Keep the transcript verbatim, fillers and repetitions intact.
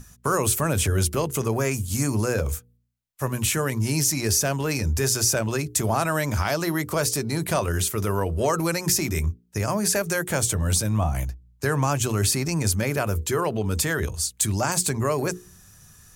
Burrow's furniture is built for the way you live. From ensuring easy assembly and disassembly to honoring highly requested new colors for their award-winning seating, they always have their customers in mind. Their modular seating is made out of durable materials to last and grow with